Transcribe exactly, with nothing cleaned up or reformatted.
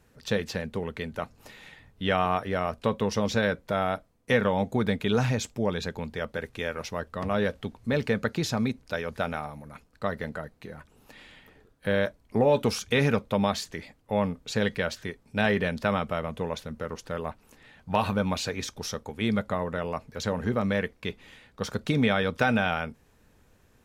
J J:n tulkinta. Ja, ja totuus on se, että ero on kuitenkin lähes puoli sekuntia per kierros, vaikka on ajettu melkeinpä kisamitta jo tänä aamuna kaiken kaikkiaan. Lotus ehdottomasti on selkeästi näiden tämän päivän tulosten perusteella vahvemmassa iskussa kuin viime kaudella, ja se on hyvä merkki, koska Kimi ajoi tänään